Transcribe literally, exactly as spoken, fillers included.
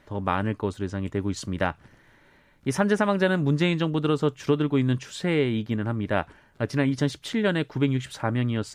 더 많을 것으로 예상이 되고 있습니다. 이 산재 사망자는 문재인 정부 들어서 줄어들고 있는 추세이기는 합니다. 지난 이천십칠 년에 구백육십사 명이었습니다.